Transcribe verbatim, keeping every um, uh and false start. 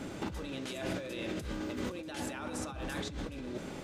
putting in the effort in and putting that doubt aside and actually putting